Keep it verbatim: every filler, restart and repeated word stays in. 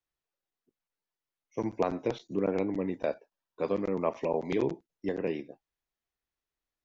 Són plantes d'una gran humanitat, que donen una flor humil i agraïda.